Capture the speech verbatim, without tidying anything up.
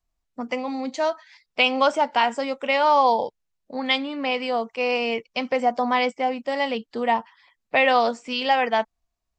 No tengo mucho, tengo si acaso, yo creo un año y medio que empecé a tomar este hábito de la lectura, pero sí, la verdad.